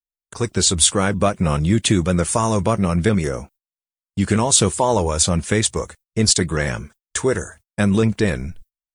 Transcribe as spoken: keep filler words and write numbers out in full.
Click the subscribe button on YouTube and the follow button on Vimeo. You can also follow us on Facebook, Instagram, Twitter, and LinkedIn.